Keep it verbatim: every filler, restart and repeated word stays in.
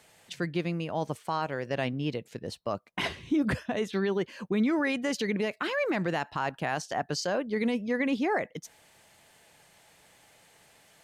for giving me all the fodder that I needed for this book. You guys really, when you read this, you're going to be like, I remember that podcast episode. You're going to, you're going to hear it. It's